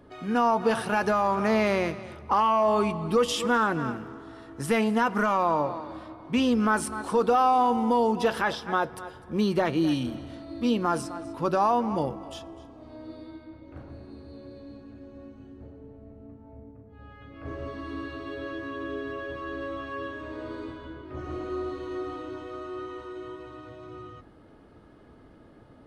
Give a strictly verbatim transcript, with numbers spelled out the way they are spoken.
نابخردانه آی دشمن، زینب را بیم از کدام موج خشمت میدهی؟ بیم از کدام موج؟